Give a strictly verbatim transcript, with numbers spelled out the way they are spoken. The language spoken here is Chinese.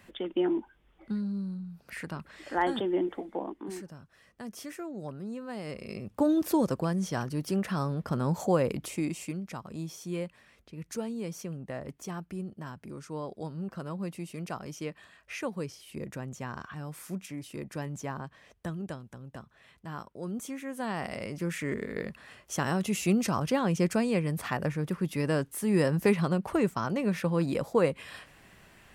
这边。嗯，是的，来这边读博、嗯、是的。那其实我们因为工作的关系啊，就经常可能会去寻找一些这个专业性的嘉宾。那比如说我们可能会去寻找一些社会学专家，还有福祉学专家等等等等。那我们其实在就是想要去寻找这样一些专业人才的时候，就会觉得资源非常的匮乏，那个时候也会